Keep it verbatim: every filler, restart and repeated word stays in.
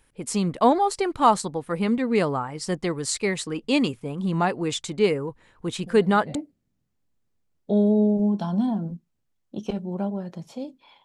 It seemed almost impossible for him to realize that there was scarcely anything he might wish to do which he could not do. 오, 나는 이게 뭐라고 해야 되지?